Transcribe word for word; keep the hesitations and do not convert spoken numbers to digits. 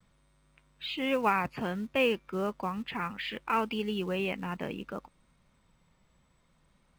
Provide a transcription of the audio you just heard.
施瓦岑贝格广场是奥地利维也纳的一个